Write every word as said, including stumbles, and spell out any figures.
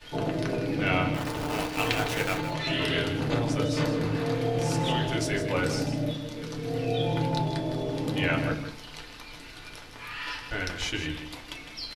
Yeah, I'm actually having to pee again. What's this? This is going to a safe place. Yeah. Kind of shitty.